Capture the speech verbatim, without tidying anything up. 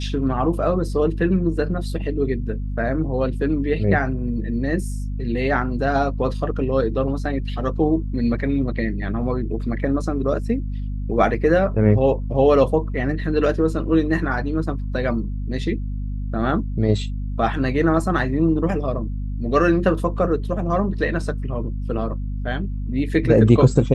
مش معروف قوي، بس هو الفيلم ذات نفسه حلو جدا، فاهم؟ هو الفيلم بيحكي ماشي. عن الناس اللي هي عندها قوات خارقة، اللي هو يقدروا مثلا يتحركوا من مكان لمكان. يعني هما بيبقوا في مكان مثلا دلوقتي، وبعد كده تمام. هو هو لو فك، يعني احنا دلوقتي مثلا نقول ان احنا قاعدين مثلا في التجمع، ماشي، تمام. ماشي. فاحنا جينا مثلا عايزين نروح الهرم، مجرد ان انت بتفكر تروح الهرم بتلاقي نفسك في الهرم، في الهرم، فاهم؟ دي ده فكرة دي القوة. قصة